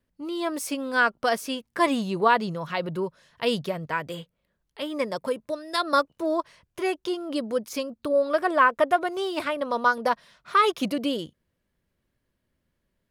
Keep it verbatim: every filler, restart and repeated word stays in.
ꯅꯤꯌꯝꯁꯤꯡ ꯉꯥꯛꯄ ꯑꯁꯤ ꯀꯔꯤꯒꯤ ꯋꯥꯔꯤꯅꯣ ꯍꯥꯏꯕꯗꯨ ꯑꯩ ꯒ꯭ꯌꯥꯟ ꯇꯥꯗꯦ꯫ ꯑꯩꯅ ꯅꯈꯣꯏ ꯄꯨꯝꯅꯃꯛꯄꯨ ꯇ꯭ꯔꯦꯛꯀꯤꯡꯒꯤ ꯕꯨꯠꯁꯤꯡ ꯇꯣꯡꯂꯒ ꯂꯥꯛꯀꯗꯕꯅꯤ ꯍꯥꯏꯅ ꯃꯃꯥꯡꯗ ꯍꯥꯏꯈꯤꯗꯨꯗꯤ꯫